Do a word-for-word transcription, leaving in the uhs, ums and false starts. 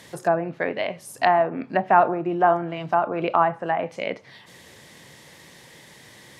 was going through this. Um, they felt really lonely and felt really isolated.